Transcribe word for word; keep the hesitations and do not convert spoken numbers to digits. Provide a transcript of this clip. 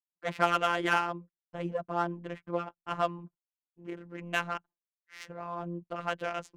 शालायां तैलपान् दृष्ट्वा अहं निर्विण्णः श्रान्तः च अस्मि।